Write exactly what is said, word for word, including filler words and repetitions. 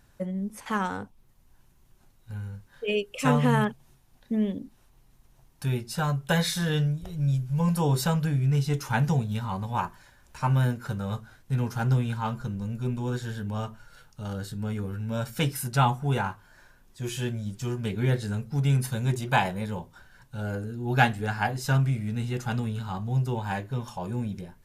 很惨，嗯，可以看像看，嗯，对，像但是你你蒙走相对于那些传统银行的话，他们可能那种传统银行可能更多的是什么，呃，什么有什么 fix 账户呀，就是你就是每个月只能固定存个几百那种，呃，我感觉还相比于那些传统银行，蒙走还更好用一点。